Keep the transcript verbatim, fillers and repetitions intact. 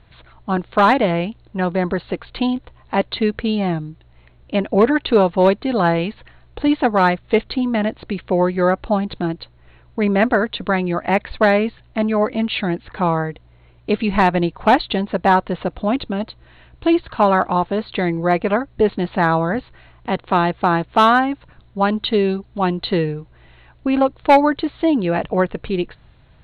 on Friday, November sixteenth at two p m In order to avoid delays, please arrive fifteen minutes before your appointment. Remember to bring your X-rays and your insurance card. If you have any questions about this appointment, please call our office during regular business hours at five five five, one two one two. We look forward to seeing you at Orthopedics.